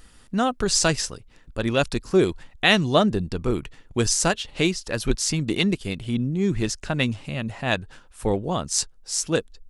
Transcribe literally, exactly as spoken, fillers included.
Not precisely, but he left a clue, and London to boot, with such haste as would seem to indicate he knew his cunning hand had, for once, slipped